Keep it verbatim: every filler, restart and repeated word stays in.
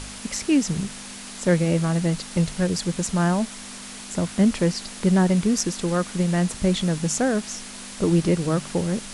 "Excuse me," Sergey Ivanovitch interposed with a smile. "Self-interest did not induce us to work for the emancipation of the serfs, but we did work for it.